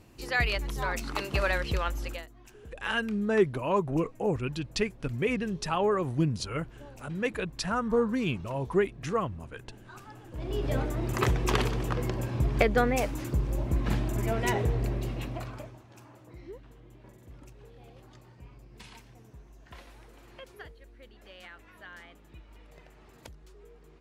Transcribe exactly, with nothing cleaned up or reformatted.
She's already at the store. She's gonna get whatever she wants to get. And Magog were ordered to take the Maiden Tower of Windsor and make a tambourine or great drum of it. A donut. A donut. It's such a pretty day outside.